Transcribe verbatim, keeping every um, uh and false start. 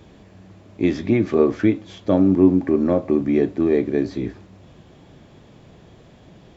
is give a fit storm room to not to be a too aggressive